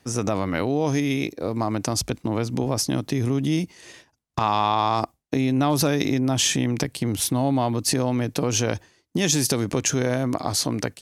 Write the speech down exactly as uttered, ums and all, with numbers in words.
zadávame úlohy, máme tam spätnú väzbu vlastne od tých ľudí a naozaj našim takým snom alebo cieľom je to, že nie, že si to vypočujem a som taký